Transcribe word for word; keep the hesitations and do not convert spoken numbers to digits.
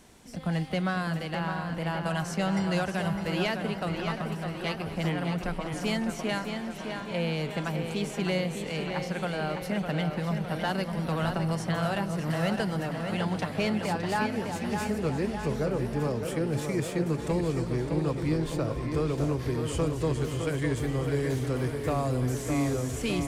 con el tema de la, de la donación de órganos pediátricos, un tema que hay que generar mucha conciencia, eh, temas difíciles. Eh, ayer con las adopciones también estuvimos esta tarde junto con otras dos senadoras en un evento en donde vino mucha gente a hablar. Sigue, sigue siendo lento, claro, el tema de adopciones, sigue siendo todo lo que uno piensa y todo lo que uno pensó en todos estos años, sigue siendo lento, el Estado metido. Sí.